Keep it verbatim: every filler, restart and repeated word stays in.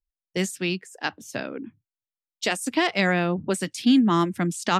this week's episode. Jessica Arrow was a teen mom from Stockton,